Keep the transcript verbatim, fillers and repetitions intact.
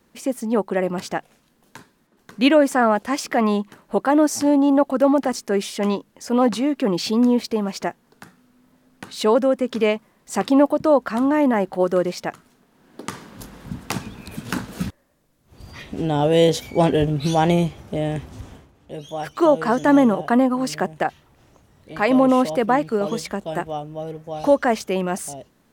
施設に送られました。リロイさんは確かに他の数人の子どもたちと一緒にその住居に侵入していました。衝動的で先のことを考えない行動でした。服を買うためのお金が欲しかった。買い物をしてバイクが欲しかった。後悔しています。